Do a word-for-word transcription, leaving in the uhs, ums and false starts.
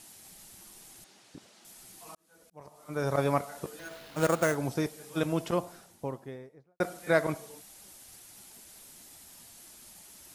De Radio Marca. Una derrota que, como usted dice, duele mucho porque es la tercera con